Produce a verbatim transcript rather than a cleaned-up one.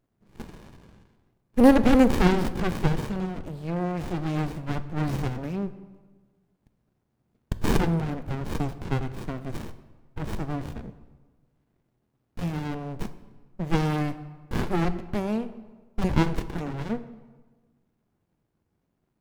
An independent sales professional usually is representing someone else's product, service, or solution. And they could be an entrepreneur,